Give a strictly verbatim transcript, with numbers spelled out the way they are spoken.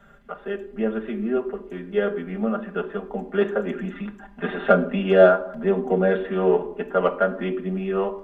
a ser bien recibidos, porque hoy día vivimos una situación compleja, difícil, de cesantía, de un comercio que está bastante deprimido,